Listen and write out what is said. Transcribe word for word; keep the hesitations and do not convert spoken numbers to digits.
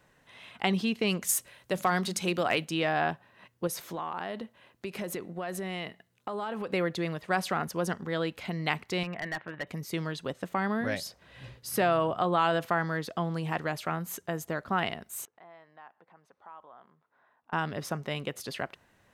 And he thinks the farm-to-table idea was flawed because it wasn't – a lot of what they were doing with restaurants wasn't really connecting enough of the consumers with the farmers. Right. So a lot of the farmers only had restaurants as their clients, and that becomes a problem um, if something gets disrupted.